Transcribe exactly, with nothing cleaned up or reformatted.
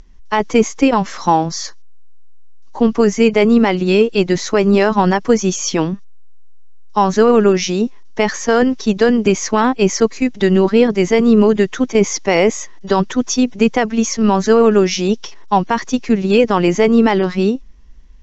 Attesté en France. Composé d'animaliers et de soigneurs en apposition. En zoologie, personne qui donne des soins et s'occupe de nourrir des animaux de toute espèce, dans tout type d'établissement zoologique, en particulier dans les animaleries.